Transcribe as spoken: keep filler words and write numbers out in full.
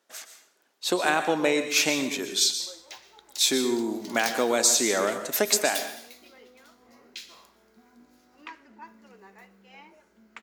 So Apple made changes to macOS Sierra to fix that.